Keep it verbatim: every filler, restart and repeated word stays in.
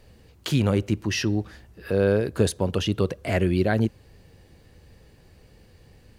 kínai típusú központosított erőirányít.